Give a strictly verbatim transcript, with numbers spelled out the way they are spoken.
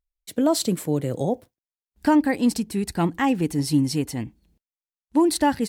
belastingvoordeel op. Kankerinstituut kan eiwitten zien zitten. Woensdag is